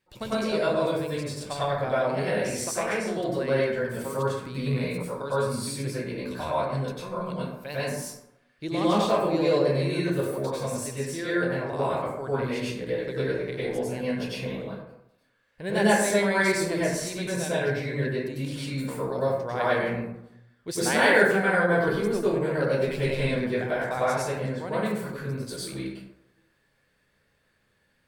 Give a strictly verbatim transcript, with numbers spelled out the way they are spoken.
plenty of other things to talk about. We had a sizable delay during the first beaming for Carson Souza getting caught in the turbulent fence. He launched off the wheel and he needed the forks on the skid steer and a lot of coordination to get clear the cables and the chain link. And in that, that same race, we had Steven Snyder Junior get D Q'd for rough driving. With Snyder, if you might remember, he was the winner of the K K M Give Back Classic and is running for Coons this week.